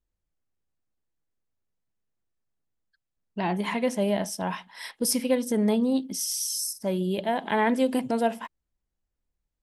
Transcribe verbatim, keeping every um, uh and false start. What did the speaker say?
لا، دي حاجة سيئة الصراحة. بصي، فكرة الناني سيئة. أنا عندي وجهة نظر في